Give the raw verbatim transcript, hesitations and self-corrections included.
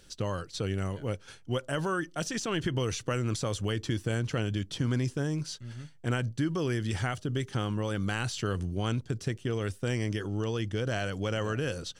start. So, you know, yeah. whatever, I see so many people are spreading themselves way too thin, trying to do too many things. Mm-hmm. And I do believe you have to become really a master of one particular thing and get really good at it, whatever it is.